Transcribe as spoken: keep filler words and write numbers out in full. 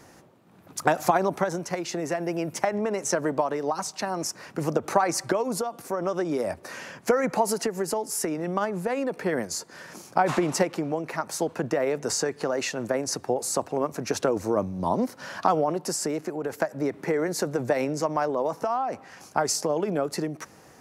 Uh, final presentation is ending in ten minutes, everybody. Last chance before the price goes up for another year. Very positive results seen in my vein appearance. I've been taking one capsule per day of the circulation and vein support supplement for just over a month. I wanted to see if it would affect the appearance of the veins on my lower thigh. I slowly noted improvement